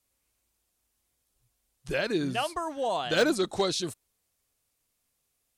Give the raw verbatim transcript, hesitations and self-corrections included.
That is number one. That is a question.